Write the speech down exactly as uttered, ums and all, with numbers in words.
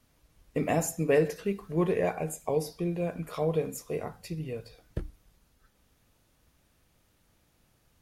Im Ersten Weltkrieg wurde er als Ausbilder in Graudenz reaktiviert.